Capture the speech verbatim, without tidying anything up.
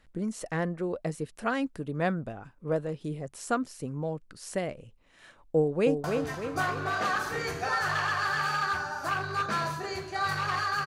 Prince Andrew, as if trying to remember whether he had something more to say, or wait, or wait, wait, wait. Mama Africa, Mama Africa.